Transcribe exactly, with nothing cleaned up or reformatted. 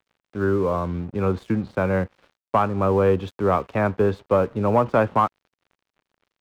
through, um, you know, the student center, finding my way just throughout campus. But, you know, once I find